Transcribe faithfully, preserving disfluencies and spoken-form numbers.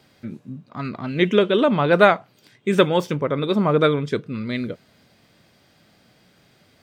అన్నిట్లో కల్లా Magadha is the most important. అందుకోసం మగధ గురించి చెప్తున్నాను మెయిన్గా.